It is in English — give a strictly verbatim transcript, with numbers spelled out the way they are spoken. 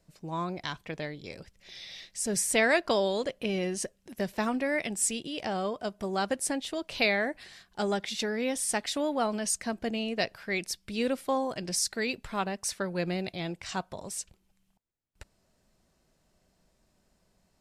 long after their youth. So Sarah Gold is the founder and C E O of Beloved Sensual Care, a luxurious sexual wellness company that creates beautiful and discreet products for women and couples.